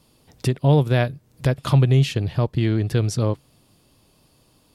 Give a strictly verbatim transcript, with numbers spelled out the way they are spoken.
Did all of that, that combination help you in terms of